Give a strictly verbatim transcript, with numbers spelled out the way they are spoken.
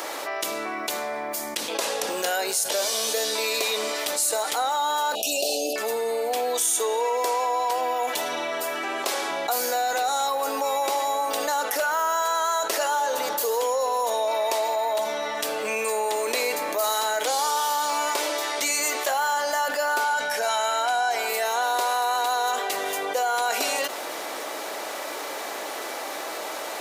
Nais tanggalin sa aking puso ang larawan mong nakakalito. Ngunit parang di talaga kaya dahil